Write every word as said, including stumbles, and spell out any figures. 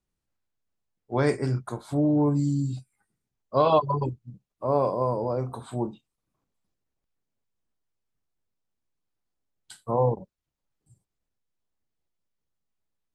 وائل كفوري. اه اه اه اه وائل كفوري. اه